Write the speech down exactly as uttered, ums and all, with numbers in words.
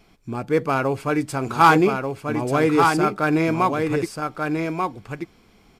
mapepa arofalitsa nkhani mawaire sakanema kuphati